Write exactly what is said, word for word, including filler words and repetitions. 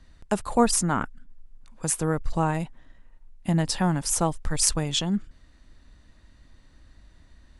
"Of course not," was the reply, in a tone of self-persuasion.